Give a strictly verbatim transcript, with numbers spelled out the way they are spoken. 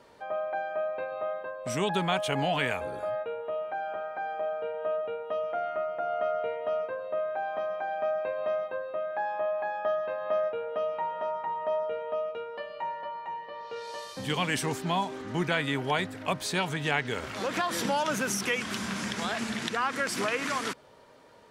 Jour de match à Montréal. Durant l'échauffement, Budaj et White observent Jagr. Look how small is his skate. What? Jagr's laid on the...